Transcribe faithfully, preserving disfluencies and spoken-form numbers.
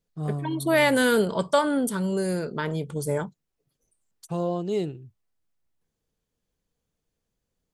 어, 평소에는 어떤 장르 많이 보세요? 저는